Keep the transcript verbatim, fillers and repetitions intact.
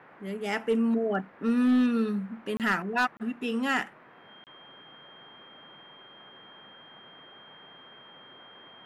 เยอะแยะเป็นหมวด อืม เป็นหางว่าวพี่ปิงอะ